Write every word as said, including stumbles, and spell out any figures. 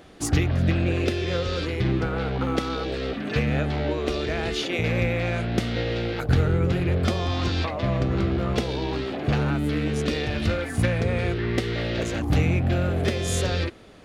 Stick the needle in my arm, never would I share. A girl in a corner all alone, life is never fair. As I think of this, I